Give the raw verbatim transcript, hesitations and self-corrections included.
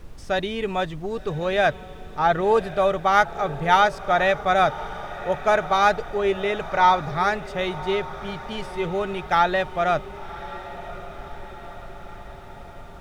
शरीर मजबूत होयत आ रोज दौड़बाक अभ्यास करय पड़त, ओकर बाद ओहि लेल प्रावधान छै जे पीटी सेहो निकालय पड़त।